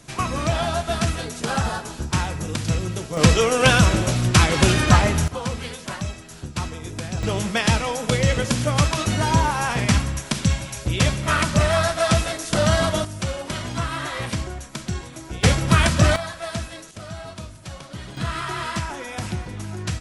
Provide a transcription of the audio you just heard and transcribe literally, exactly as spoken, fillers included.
My brother's in trouble. I will turn the world around. I will fight for his right. I'll be there no matter where his troubles lie. If my brother's in trouble, so am I. If my brother's in trouble, so am I.